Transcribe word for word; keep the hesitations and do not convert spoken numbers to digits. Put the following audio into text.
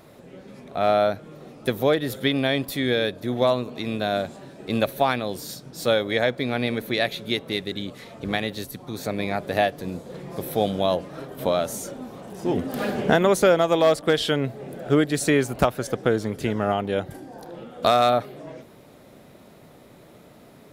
Uh, the Void has been known to uh, do well in the in the finals, so we're hoping on him if we actually get there that he, he manages to pull something out the hat and perform well for us. Cool. And also another last question, who would you see as the toughest opposing team around here? Uh,